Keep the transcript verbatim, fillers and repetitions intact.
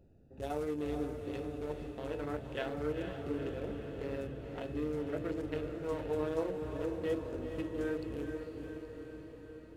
Gallery name is James Fine Art Gallery Studio, and I do representational oil, landscapes, and figures,